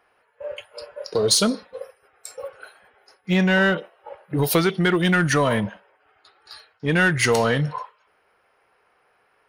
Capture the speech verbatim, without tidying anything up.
Person. Inner... Eu vou fazer primeiro o inner join. Inner join